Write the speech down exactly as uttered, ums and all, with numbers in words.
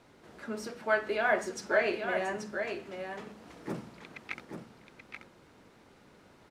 Come support the arts. It's great, man. It's great, man.